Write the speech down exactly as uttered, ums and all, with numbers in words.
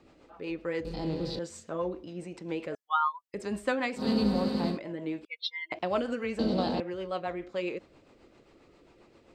favorites, and it was just so easy to make as well. It's been so nice spending more time in the new kitchen, and one of the reasons why I really love Everyplate